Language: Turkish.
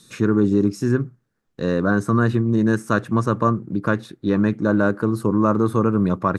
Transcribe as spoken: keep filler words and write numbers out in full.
aşırı beceriksizim. Ee, ben sana şimdi yine saçma sapan birkaç yemekle alakalı sorular da sorarım yapar